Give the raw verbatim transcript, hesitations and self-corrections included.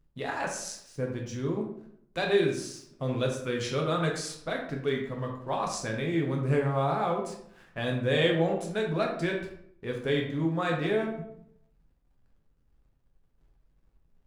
Yes, said the Jew. That is, unless they should unexpectedly come across any when they are out, and they won't neglect it, if they do, my dear.